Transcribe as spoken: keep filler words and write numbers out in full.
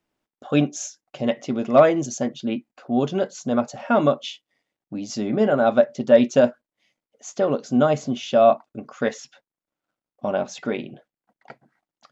points connected with lines, essentially coordinates. No matter how much we zoom in on our vector data, it still looks nice and sharp and crisp on our screen.